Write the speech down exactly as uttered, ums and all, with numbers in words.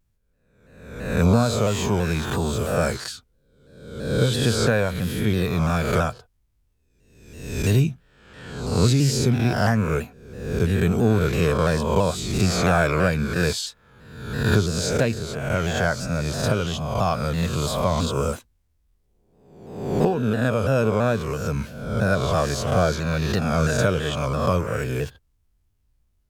I'm not so sure these calls are fakes. Let's just say I can feel it in my gut. Did he? Or was he simply angry that he'd been ordered here by his boss, D C I Lorraine Bliss, because of the status of Harry Jackson and his television partner, Nicholas Farnsworth? Horton never heard of either of them. That was hardly surprising when he didn't own a television on the boat where he lived.